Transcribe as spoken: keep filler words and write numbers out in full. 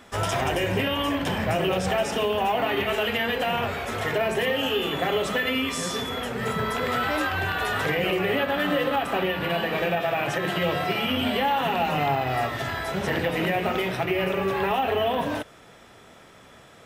Atención, Carlos Casco ahora llegando a línea de meta. Detrás de él, Carlos Peris. E inmediatamente detrás también final de carrera para Sergio Cilla. Sergio Cilla, también Javier Navarro.